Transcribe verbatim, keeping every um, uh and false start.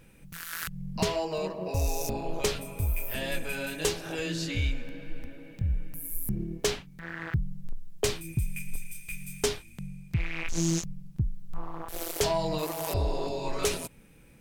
Aller ogen hebben het gezien. Aller ogen